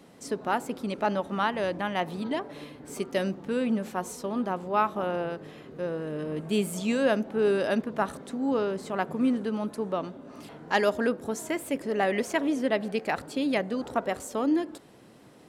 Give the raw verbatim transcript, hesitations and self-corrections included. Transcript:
se passe et qui n'est pas normal dans la ville. C'est un peu une façon d'avoir euh, euh, des yeux un peu, un peu partout euh, sur la commune de Montauban. Alors le procès, c'est que la, le service de la vie des quartiers, il y a deux ou trois personnes